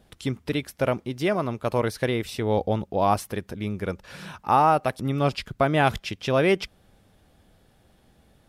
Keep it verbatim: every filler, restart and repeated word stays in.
таким трикстером и демоном, который, скорее всего, он у Астрид Линдгрен, а так немножечко помягче человечек.